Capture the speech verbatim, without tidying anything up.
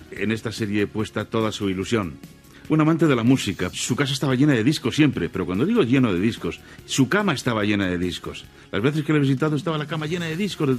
En esta serie puesta toda su ilusión. Un amante de la música. Su casa estaba llena de discos siempre, pero cuando digo lleno de discos, su cama estaba llena de discos. Las veces que le he visitado estaba la cama llena de discos de